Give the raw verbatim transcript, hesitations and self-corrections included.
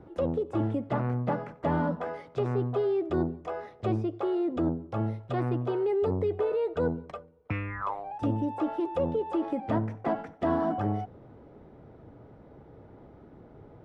Тики-тики, так-так-так, часики идут, часики идут, часики минуты берегут. Тики-тики, тики-тики, так-так-так.